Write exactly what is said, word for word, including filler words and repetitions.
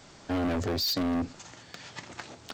I don't know if we've seen